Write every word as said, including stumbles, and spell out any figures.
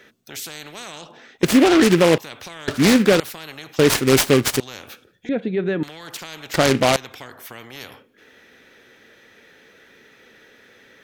They're saying, well, if you want to redevelop that park, you've got to find a new place for those folks to live. You have to give them more time to try and buy the park from you.